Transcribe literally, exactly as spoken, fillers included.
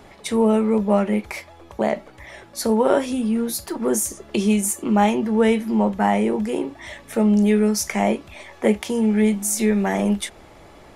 to a robotic lab. So what he used was his Mindwave mobile game from NeuroSky that can read your mind